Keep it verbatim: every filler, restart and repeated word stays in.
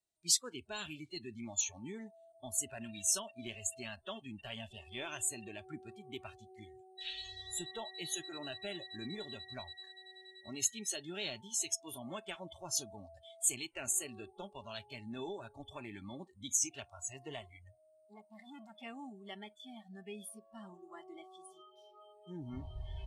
puisqu'au départ il était de dimension nulle, en s'épanouissant, il est resté un temps d'une taille inférieure à celle de la plus petite des particules. Ce temps est ce que l'on appelle le mur de Planck. On estime sa durée à dix exposant moins quarante-trois secondes. C'est l'étincelle de temps pendant laquelle Noho a contrôlé le monde, dixit la princesse de la Lune. La période de chaos où la matière n'obéissait pas aux lois de la physique. Mmh.